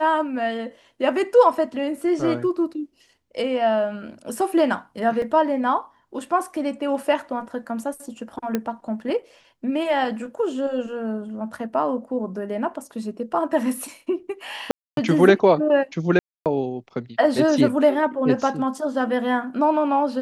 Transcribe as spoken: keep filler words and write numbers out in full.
femmes, euh, il y avait tout en fait, le N C G, Ouais. tout, tout, tout. Et, euh, sauf l'E N A. Il n'y avait pas l'E N A, où je pense qu'elle était offerte ou un truc comme ça si tu prends le pack complet. Mais euh, du coup, je ne rentrais pas au cours de l'E N A parce que j'étais pas intéressée. Je Tu disais voulais quoi? que Tu voulais quoi au premier? euh, je, je Médecine. voulais rien pour ne pas te Médecine. mentir, j'avais rien. Non, non, non, je